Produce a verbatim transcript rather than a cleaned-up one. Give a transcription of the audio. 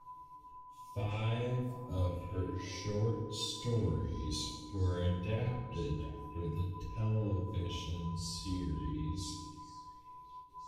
Five of her short stories were adapted for the television series.